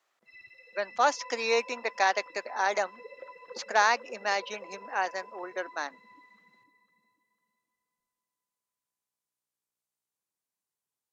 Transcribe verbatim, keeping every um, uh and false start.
When first creating the character Adam, Scragg imagined him as an older man.